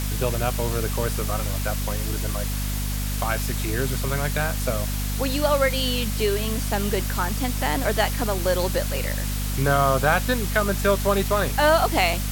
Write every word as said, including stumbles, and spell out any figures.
building up over the course of, I don't know, at that point it would have been like five, six years or something like that. So were you already doing some good content then, or did that come a little bit later? No, that didn't come until twenty twenty. Oh, okay.